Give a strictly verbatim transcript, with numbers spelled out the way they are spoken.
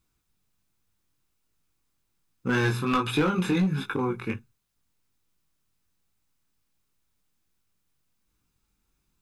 Es una opción, sí, es como que